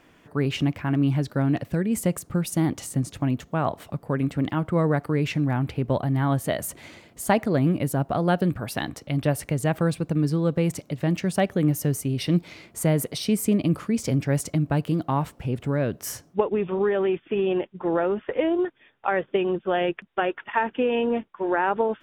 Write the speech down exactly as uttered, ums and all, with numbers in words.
Recreation economy has grown thirty-six percent since twenty twelve, according to an Outdoor Recreation Roundtable analysis. Cycling is up eleven percent, and Jessica Zeffers with the Missoula-based Adventure Cycling Association says she's seen increased interest in biking off paved roads. What we've really seen growth in are things like bike packing, gravel